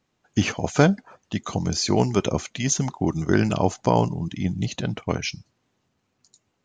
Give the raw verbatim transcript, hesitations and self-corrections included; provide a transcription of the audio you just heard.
Ich hoffe, die Kommission wird auf diesem guten Willen aufbauen und ihn nicht enttäuschen.